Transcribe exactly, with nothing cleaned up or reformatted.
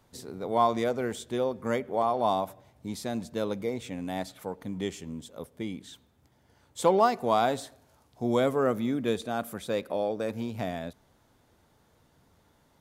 While the other is still a great while off, he sends delegation and asks for conditions of peace. So likewise, whoever of you does not forsake all that he has,